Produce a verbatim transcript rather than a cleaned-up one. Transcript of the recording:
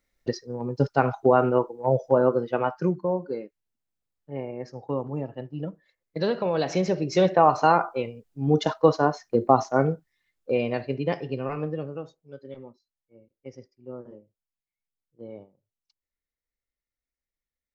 En el momento están jugando como a un juego que se llama Truco, que eh, es un juego muy argentino. Entonces, como la ciencia ficción está basada en muchas cosas que pasan eh, en Argentina y que normalmente nosotros no tenemos eh, ese estilo de, de-